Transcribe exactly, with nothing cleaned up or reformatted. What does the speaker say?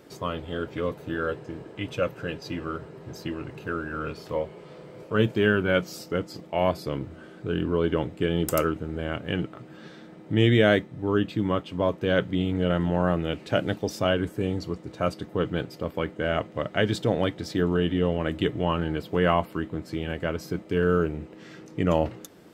This line here, if you look here at the H F transceiver, you can see where the carrier is. So right there, that's that's awesome. You really don't get any better than that. And maybe I worry too much about that, being that I'm more on the technical side of things with the test equipment and stuff like that. But I just don't like to see a radio when I get one and it's way off frequency and I got to sit there and, you know,